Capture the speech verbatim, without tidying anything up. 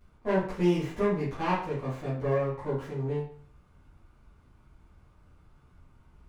Oh, please, don't be practical, said Dora coaxingly.